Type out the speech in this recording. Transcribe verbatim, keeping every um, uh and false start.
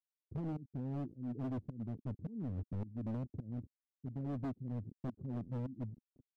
twentieth day and December, the twentieth day would not count. The day would be kind of, they call it, um,